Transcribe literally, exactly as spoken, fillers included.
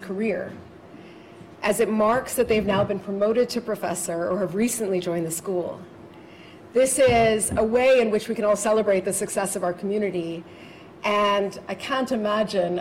career, as it marks that they've now been promoted to professor or have recently joined the school. This is a way in which we can all celebrate the success of our community, and I can't imagine